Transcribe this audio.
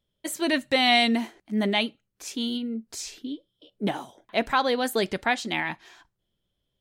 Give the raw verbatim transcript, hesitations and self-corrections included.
This would have been in the nineteen teens? No, it probably was Late Depression era.